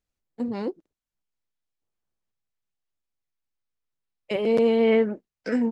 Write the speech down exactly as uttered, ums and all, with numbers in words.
Ujú. Eh,